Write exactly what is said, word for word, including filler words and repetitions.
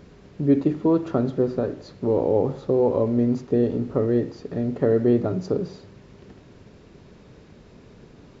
beautiful transvestites were also a mainstay in parades and cabaret dances